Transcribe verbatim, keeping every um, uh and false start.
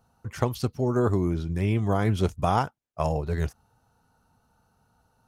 a Trump supporter whose name rhymes with bot, oh, they're gonna